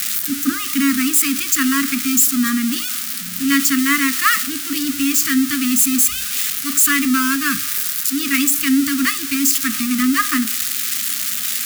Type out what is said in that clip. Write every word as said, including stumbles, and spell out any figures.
ఇప్పుడు ఇక్కడ రైస్ అయితే చల్లారి పెట్టేస్తున్నానండి. ఇలా చల్లారాక ఇప్పుడు ఈ పేస్ట్ అంతా వేసేసి ఒకసారి బాగా ఈ రైస్కి అంతా కూడా ఈ పేస్ట్ పట్టే విధంగా